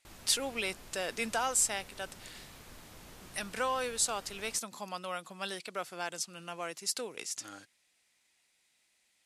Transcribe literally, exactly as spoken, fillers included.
Troligt, det är inte alls säkert att en bra U S A-tillväxt de kommande åren kommer vara lika bra för världen som den har varit historiskt. Nej.